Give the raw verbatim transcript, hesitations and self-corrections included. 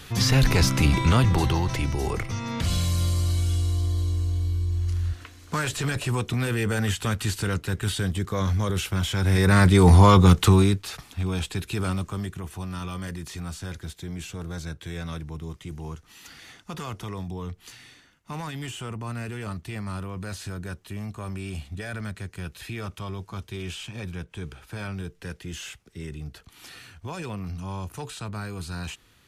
Szerkeszti Nagybodó Tibor. Ma esti meghívottunk nevében is nagy tisztelettel köszöntjük a Marosvásárhelyi Rádió hallgatóit. Jó estét kívánok, a mikrofonnál a Medicina szerkesztő műsor vezetője, Nagybodó Tibor. A tartalomból: a mai műsorban egy olyan témáról beszélgettünk, ami gyermekeket, fiatalokat és egyre több felnőttet is érint. Vajon a fogszabályozás